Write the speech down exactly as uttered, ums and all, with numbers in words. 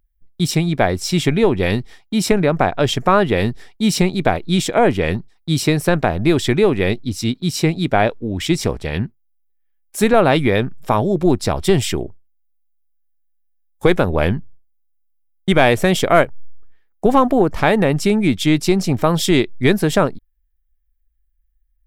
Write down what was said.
一千一百七十六人、一千两百二十八人、一千一百一十二人、一千三百六十六人以及一千一百五十九人。资料来源：法务部矫正署。回本文一百三十二，国防部台南监狱之监禁方式原则上